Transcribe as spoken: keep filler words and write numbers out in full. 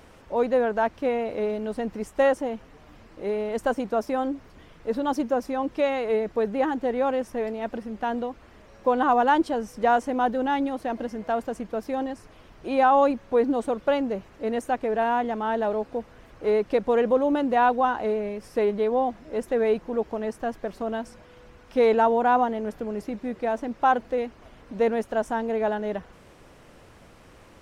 Hoy de verdad que eh, nos entristece eh, esta situación. Es una situación que eh, pues días anteriores se venía presentando con las avalanchas. Ya hace más de un año se han presentado estas situaciones y a hoy pues nos sorprende en esta quebrada llamada El Abroco eh, que por el volumen de agua eh, se llevó este vehículo con estas personas que laboraban en nuestro municipio y que hacen parte de nuestra sangre galanera.